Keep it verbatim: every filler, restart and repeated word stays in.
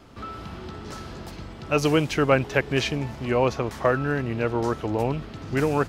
As a wind turbine technician, you always have a partner and you never work alone. We don't work